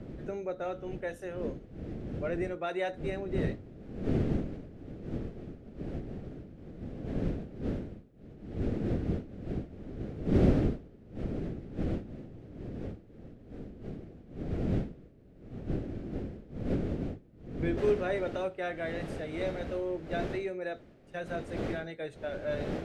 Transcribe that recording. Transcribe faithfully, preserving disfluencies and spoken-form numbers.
तुम बताओ, तुम कैसे हो? बड़े दिनों बाद याद किया मुझे। बिल्कुल भाई, बताओ क्या गाइडेंस चाहिए। मैं तो जानते ही हो मेरा छह साल से किराने का स्टार